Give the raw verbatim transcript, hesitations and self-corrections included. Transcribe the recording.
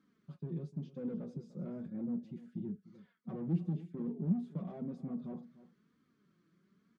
auf der ersten Stelle, das ist äh, relativ viel. Aber wichtig für uns vor allem ist, man braucht